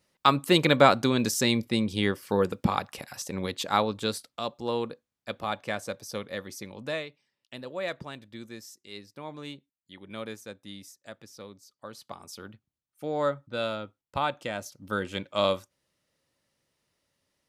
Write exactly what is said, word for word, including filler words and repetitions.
I'm thinking about doing the same thing here for the podcast, in which I will just upload a podcast episode every single day. And the way I plan to do this is normally you would notice that these episodes are sponsored. For the podcast version of